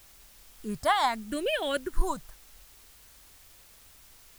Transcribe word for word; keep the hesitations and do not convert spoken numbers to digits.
এটা একদমই অদ্ভুত!